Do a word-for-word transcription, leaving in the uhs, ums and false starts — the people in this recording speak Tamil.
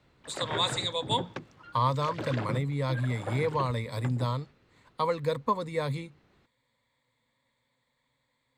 வாசிங்க பார்ப்போம். ஆதாம் தன் மனைவியாகிய ஏவாளை அறிந்தான். அவள் கர்ப்பவதியாகி